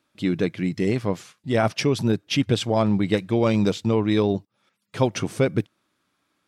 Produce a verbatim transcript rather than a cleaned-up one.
you would agree, Dave, of, yeah, I've chosen the cheapest one, we get going, there's no real cultural fit, but